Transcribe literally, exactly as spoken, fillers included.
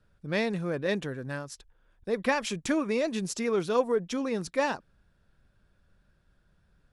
The man who had entered announced, "They've captured two of the engine stealers over at Julian's Gap."